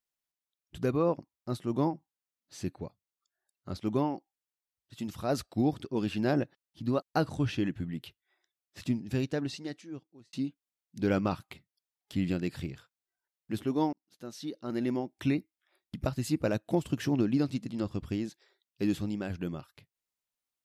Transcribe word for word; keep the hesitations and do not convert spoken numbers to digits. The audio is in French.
Tout d'abord, un slogan, c'est quoi? Un slogan, c'est une phrase courte, originale, qui doit accrocher le public. C'est une véritable signature aussi de la marque qu'il vient d'écrire. Le slogan, c'est ainsi un élément clé qui participe à la construction de l'identité d'une entreprise et de son image de marque.